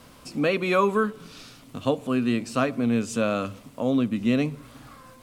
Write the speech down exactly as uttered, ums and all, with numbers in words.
may be over. Hopefully the excitement is uh, only beginning.